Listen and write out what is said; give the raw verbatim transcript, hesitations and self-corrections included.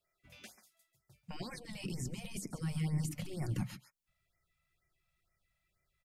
Можно ли измерить лояльность клиентов?